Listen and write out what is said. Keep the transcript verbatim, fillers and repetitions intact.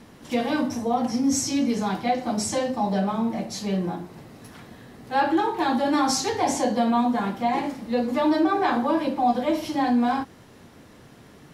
qui aurait un pouvoir d'initier des enquêtes comme celles qu'on demande actuellement. Rappelons qu'en donnant suite à cette demande d'enquête, le gouvernement marois répondrait finalement